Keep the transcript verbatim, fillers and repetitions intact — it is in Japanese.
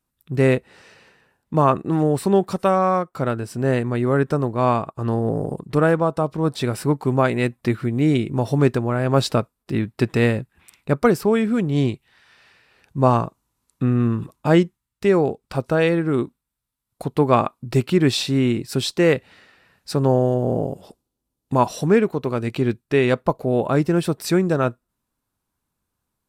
で、まあ、もうその方からですね、まあ言われたのが、あの、ドライバーとアプローチがすごくうまいねっていうふうに、まあ褒めてもらいましたって言ってて、やっぱりそういうふうに、まあ、うん、相手を称えることができるし、そして、その、まあ褒めることができるって、やっぱこう相手の人強いんだなっ